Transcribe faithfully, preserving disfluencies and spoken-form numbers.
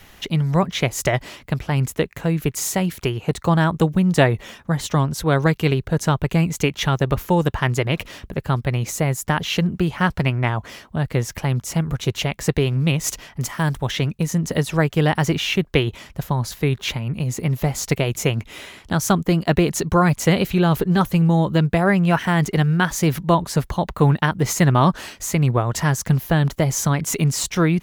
in Rochester complained that COVID safety had gone out the window. Restaurants were regularly put up against each other before the pandemic, but the company says that shouldn't be happening now. Workers claim temperature checks are being missed and hand washing isn't as regular as it should be. The fast food chain is investigating. Now, something a bit brighter if you love nothing more than burying your hand in a massive box of popcorn at the cinema. Cineworld has confirmed their sites in Strood,